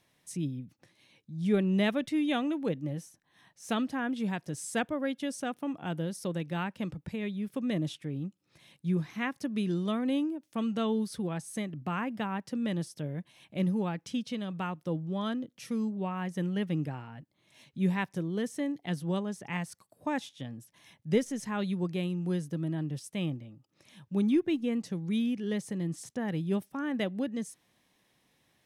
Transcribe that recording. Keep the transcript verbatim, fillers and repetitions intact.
Eve. You're never too young to witness. Sometimes you have to separate yourself from others so that God can prepare you for ministry. You have to be learning from those who are sent by God to minister and who are teaching about the one true, wise, and living God. You have to listen as well as ask questions. This is how you will gain wisdom and understanding. When you begin to read, listen, and study, you'll find that witness